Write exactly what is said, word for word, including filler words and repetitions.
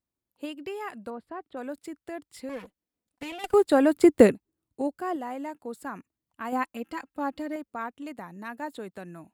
ᱦᱮᱜᱰᱮᱭᱟᱜ ᱫᱚᱥᱟᱨ ᱪᱚᱞᱚᱛᱪᱤᱛᱟᱹᱨ ᱪᱷᱟᱹᱲ ᱛᱮᱞᱮᱜᱩ ᱪᱚᱞᱚᱛᱪᱤᱛᱟᱹᱨ ᱳᱠᱟ ᱞᱟᱭᱞᱟ ᱠᱳᱥᱟᱢ ᱟᱭᱟᱜ ᱮᱴᱟᱜ ᱯᱟᱦᱴᱟ ᱨᱮᱭ ᱯᱟᱴᱷ ᱞᱮᱫᱟ ᱱᱟᱜᱟ ᱪᱳᱭᱛᱚᱱᱱᱚ ᱾